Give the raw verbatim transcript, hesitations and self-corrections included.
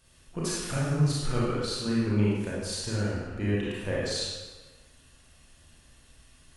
What fathomless purpose lay beneath that stern, bearded face?